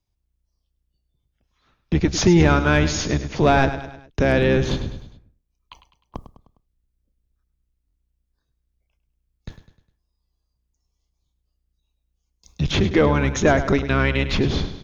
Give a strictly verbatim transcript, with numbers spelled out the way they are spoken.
You can see how nice and flat that is. It should go in exactly nine inches.